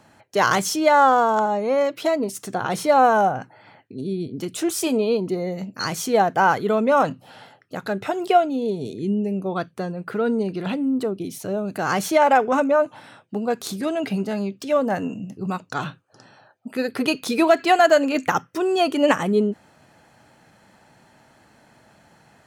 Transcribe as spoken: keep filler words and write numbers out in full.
이제 아시아의 피아니스트다. 아시아 이 이제 출신이 이제 아시아다 이러면 약간 편견이 있는 것 같다는 그런 얘기를 한 적이 있어요. 그러니까 아시아라고 하면 뭔가 기교는 굉장히 뛰어난 음악가. 그 그게 기교가 뛰어나다는 게 나쁜 얘기는 아닌.